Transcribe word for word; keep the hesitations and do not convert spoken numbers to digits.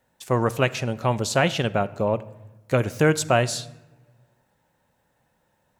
For reflection and conversation about God, go to Third Space.